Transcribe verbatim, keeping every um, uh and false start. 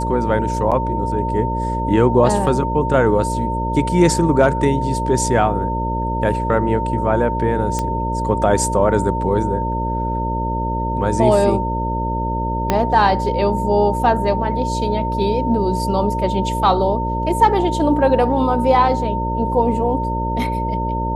coisas, vai no shopping, não sei o quê. E eu gosto de É. fazer o contrário, eu gosto de... O que que esse lugar tem de especial, né? Que acho que pra mim é o que vale a pena, assim, se contar histórias depois, né? Mas Bom, enfim, eu. Verdade, eu vou fazer uma listinha aqui dos nomes que a gente falou. Quem sabe a gente não programa uma viagem em conjunto?